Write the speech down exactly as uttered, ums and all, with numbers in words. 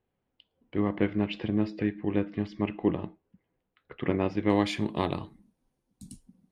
"Była pewna czternasto i półletnia smarkula, która nazywała się Ala."